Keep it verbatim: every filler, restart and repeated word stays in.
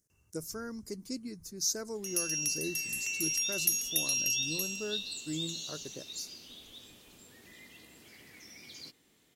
The firm continued through several reorganizations to its present form as Muhlenberg Greene Architects.